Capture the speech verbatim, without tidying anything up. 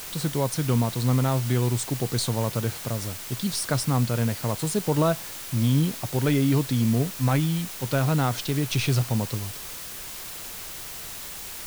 tu situaci doma, to znamená v Bělorusku, popisovala tady v Praze. Jaký vzkaz nám tady nechala? Co si podle ní a podle jejího týmu mají po téhle návštěvě Češi zapamatovat?